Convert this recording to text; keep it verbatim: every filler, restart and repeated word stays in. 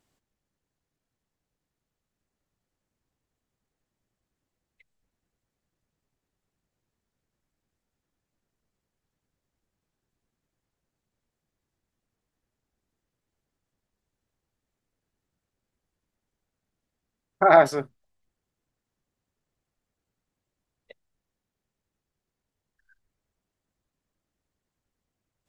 Ah, eso.